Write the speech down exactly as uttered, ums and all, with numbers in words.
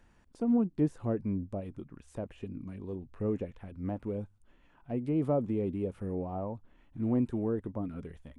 Somewhat disheartened by the reception my little project had met with, I gave up the idea for a while and went to work upon other things.